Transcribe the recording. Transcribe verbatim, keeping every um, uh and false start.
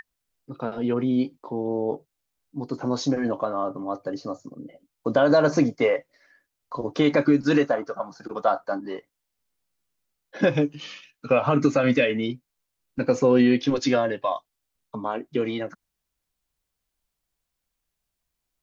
なんかより、こう、もっと楽しめるのかなともあったりしますもんね。こうだらだらすぎて、こう、計画ずれたりとかもすることあったんで、だから、ハルトさんみたいに、なんかそういう気持ちがあれば、まあ、よりなんか